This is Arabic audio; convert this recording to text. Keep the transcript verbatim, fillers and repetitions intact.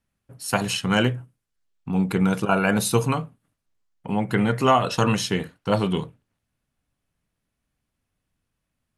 الساحل الشمالي، ممكن نطلع العين السخنة، وممكن نطلع شرم الشيخ، ثلاثة دول.